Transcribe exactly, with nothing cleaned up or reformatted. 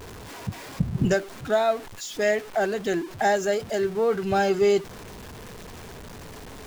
The crowd swayed a little as I elbowed my way